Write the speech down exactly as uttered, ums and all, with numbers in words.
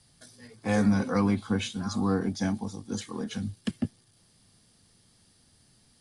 and the early Christians were examples of this religion.